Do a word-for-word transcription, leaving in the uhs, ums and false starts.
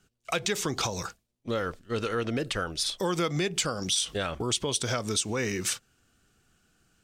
a different color. Or, or, the, or the midterms. Or the midterms. Yeah. We're supposed to have this wave.